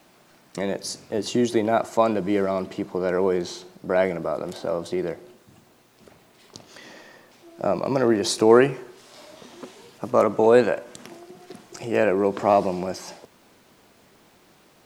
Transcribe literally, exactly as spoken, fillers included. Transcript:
And it's it's usually not fun to be around people that are always bragging about themselves either. Um, I'm going to read a story about a boy that he had a real problem with